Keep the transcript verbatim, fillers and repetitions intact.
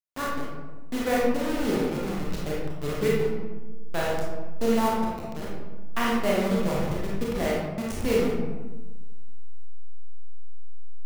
And then we wanted to play still.